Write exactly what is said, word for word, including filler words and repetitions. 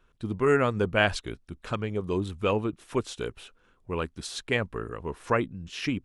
To the bird on the basket, the coming of those velvet footsteps were like the scamper of a frightened sheep